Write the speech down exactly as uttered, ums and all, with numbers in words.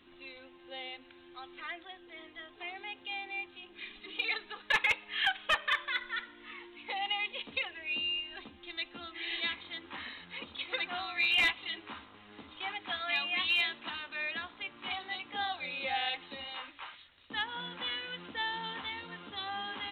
to blame. All times listen to thermic energy. Here's the word. Energy is real. Chemical reaction. Chemical reaction. Chemical now reaction. We have covered all six chemical reactions. So there was so there was so